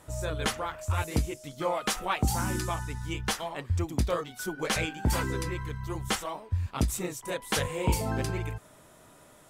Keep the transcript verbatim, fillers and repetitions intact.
Selling rocks, I done hit the yard twice. I ain't about to get caught and do thirty-two with eighty, cause a nigga threw salt. I'm ten steps ahead. The nigga